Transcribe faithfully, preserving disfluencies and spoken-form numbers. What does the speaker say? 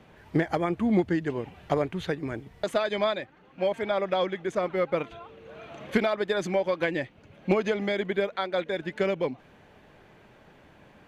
mais avant tout mon pays d'abord avant tout Sadio Mané. Sadio Mané moo finalu daaw Ligue des Champions perte final bi ci des moo ko gagné moo jël meilleur buteur Angleterre ci clubam